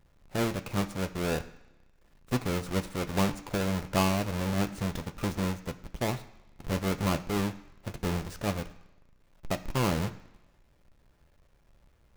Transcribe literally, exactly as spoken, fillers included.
held a council of war. Vickers was for at once calling the guard and announcing to the prisoners that the plot, whatever it might be, had been discovered. But Pine,